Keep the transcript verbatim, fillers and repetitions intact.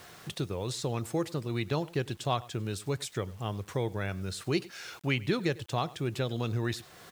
to those. So unfortunately, we don't get to talk to Miz Wickstrom on the program this week. We do get to talk to a gentleman who